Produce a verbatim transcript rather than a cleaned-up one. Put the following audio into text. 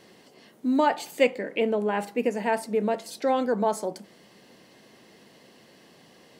much thicker in the left because it has to be a much stronger muscle. To